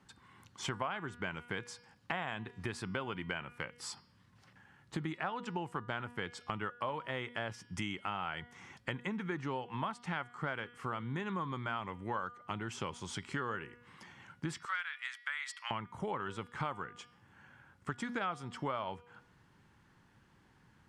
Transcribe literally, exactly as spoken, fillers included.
survivor's benefits, and disability benefits. To be eligible for benefits under O A S D I, an individual must have credit for a minimum amount of work under Social Security. This credit is based on quarters of coverage. For two thousand twelve,